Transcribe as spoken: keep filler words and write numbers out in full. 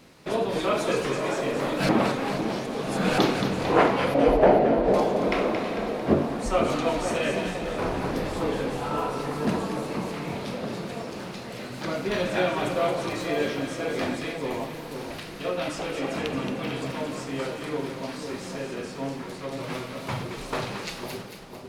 Par dienas ciemās tautas izšķīrēšanas Sergejam Zīkovam. Jautājums svarīgs ciemam komisijā, Kļuvu komisijas sēdēs un